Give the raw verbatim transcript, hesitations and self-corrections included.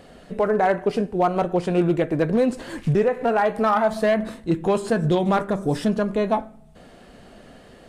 important direct question to one mark question will be getting. That means direct right now I have said if question दो mark का question चमकेगा,